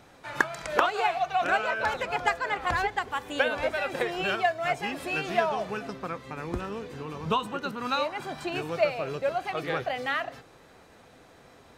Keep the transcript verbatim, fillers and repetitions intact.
Oye, Roger parece que está con el jarabe tapatío. No es sencillo, no es sencillo. Dos vueltas para, para un lado y luego la baja. ¿Dos vueltas para un lado? Tiene su chiste. Yo los he visto entrenar.